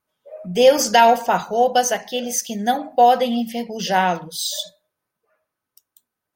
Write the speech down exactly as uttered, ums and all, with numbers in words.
Deus dá alfarrobas àqueles que não podem enferrujá-los.